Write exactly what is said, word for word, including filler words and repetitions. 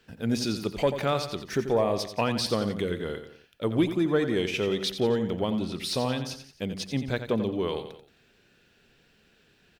and this is the podcast of Triple R's Einstein A Go-Go, a weekly radio show exploring the wonders of science and its impact on the world.